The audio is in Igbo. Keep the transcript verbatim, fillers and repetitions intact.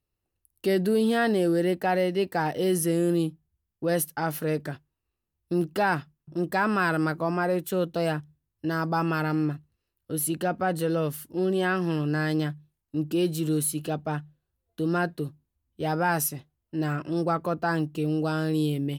Kedu ihe a na-ewerekarị dịka eze nri West Africa, nke a nke a maara maka ọmarịcha ụtọ ya na agba mara mma? Osikapa jollof, nri a hụrụ n'anya nke ejiri osikapa, tomato, yabasị na ngwakọta nke ngwa nri eme.